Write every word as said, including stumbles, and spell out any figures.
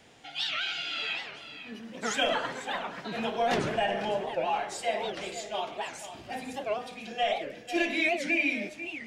So, so, in the words of that immortal bard, Samuel J. Snodgrass, I think that ought to be led to the guillotine.